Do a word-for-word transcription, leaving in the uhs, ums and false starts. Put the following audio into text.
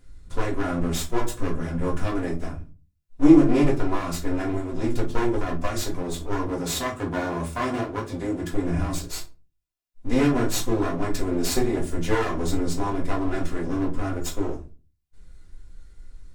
playground or sports program to accommodate them. We would meet at the mosque and then we would leave to play with our bicycles or with a soccer ball or find out what to do between the houses. The Emirates school I went to in the city of Fujairah was an Islamic elementary little private school.